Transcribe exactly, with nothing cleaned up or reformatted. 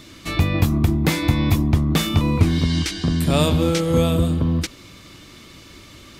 Cover up